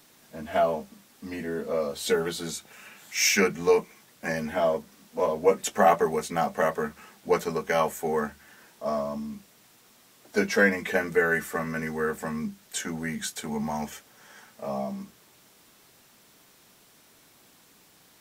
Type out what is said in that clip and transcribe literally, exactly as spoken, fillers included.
and how meter uh, services should look, and how uh, what's proper, what's not proper, what to look out for. Um, the training can vary from anywhere from two weeks to a month. Um,